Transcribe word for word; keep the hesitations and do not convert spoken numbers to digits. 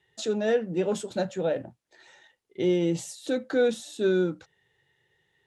des ressources naturelles. Et ce que ce